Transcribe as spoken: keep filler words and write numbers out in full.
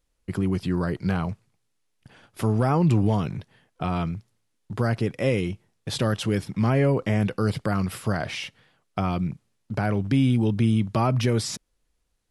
with you right now. For round one, um, bracket A starts with Mayo and Earthbound Fresh. Um, battle B will be Bob Joe